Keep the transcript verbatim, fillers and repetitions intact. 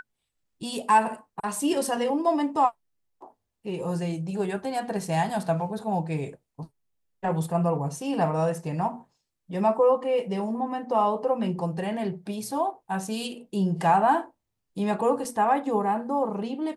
Y a- así, o sea, de un momento a que, o sea, digo, yo tenía trece años, tampoco es como que estaba buscando algo así, la verdad es que no. Yo me acuerdo que de un momento a otro me encontré en el piso, así hincada, y me acuerdo que estaba llorando horrible